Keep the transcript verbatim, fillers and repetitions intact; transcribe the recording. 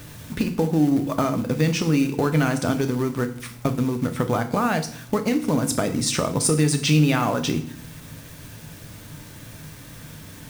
people who um, eventually organized under the rubric of the Movement for Black Lives were influenced by these struggles. So there's a genealogy.